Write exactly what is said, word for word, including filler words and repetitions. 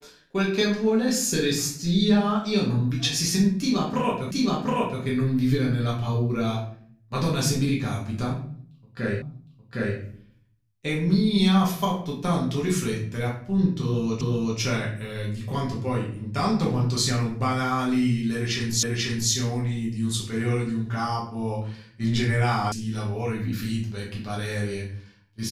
quel che vuole essere stia, io non vi, cioè si sentiva proprio, sentiva proprio che non viveva nella paura, Madonna se mi ricapita, ok, ok, e mi ha fatto tanto riflettere appunto, cioè, eh, di quanto poi, intanto quanto siano banali le, recens le recensioni di un superiore, di un capo, in generale, i lavori, i feedback, i pareri,